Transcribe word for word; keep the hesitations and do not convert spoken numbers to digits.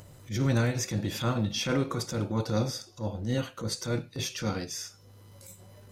Juveniles can be found in shallow coastal waters or near coastal estuaries.